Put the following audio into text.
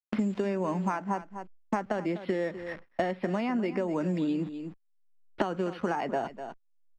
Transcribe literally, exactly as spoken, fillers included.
新思维文化它它它到底是呃什么样的一个文明造就出来的？